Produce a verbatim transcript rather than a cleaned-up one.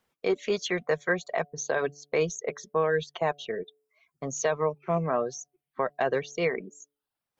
It featured the first episode "Space Explorers Captured" and several promos for other series.